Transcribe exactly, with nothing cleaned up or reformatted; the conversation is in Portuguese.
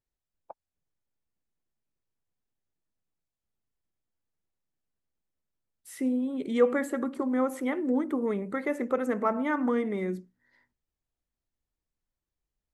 Sim, e eu percebo que o meu, assim, é muito ruim. Porque, assim, por exemplo, a minha mãe mesmo.